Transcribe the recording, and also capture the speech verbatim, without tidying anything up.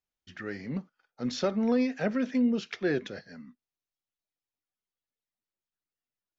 dream, and suddenly everything was clear to him.